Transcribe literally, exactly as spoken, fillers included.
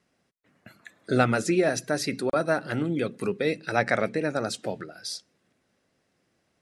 La masia està situada en un lloc proper a la carretera de les Pobles.